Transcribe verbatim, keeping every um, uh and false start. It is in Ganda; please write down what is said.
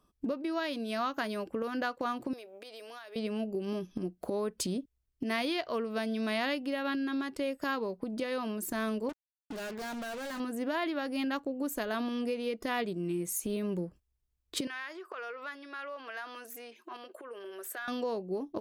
Bobi Wine yawakanya okulonda kwa nkumi bbiri mu abiri mu gumu mu kkooti, naye oluvannyuma yalagira bannamateeka abo okuggyayo omusango ng'agamba abalamuzi baali bagenda kugusala mu ngeri etaali nneesimbu. Kino yakikola oluvannyuma lw'omulamuzi omukulu mu musango ogwo